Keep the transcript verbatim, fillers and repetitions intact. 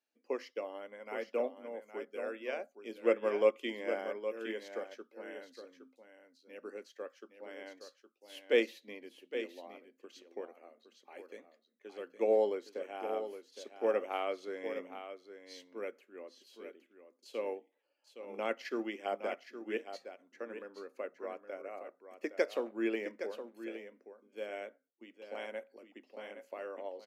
pushed on, and pushed I don't on, know if we're there yet, we're is there when we're yet, looking at we're looking area at structure plans, structure plans neighborhood structure neighborhood plans, structure plans. Space needed to space be allotted for supportive housing, I think, because our goal is to have supportive housing spread throughout the city. So, so I'm not sure we have that. Sure we have that. I'm trying to remember if I brought that up. I think that's a really important. That's a really important that we plan it like we plan fire halls